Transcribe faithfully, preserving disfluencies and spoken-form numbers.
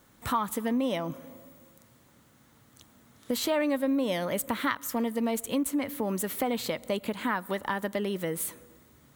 part of a meal. The sharing of a meal is perhaps one of the most intimate forms of fellowship they could have with other believers.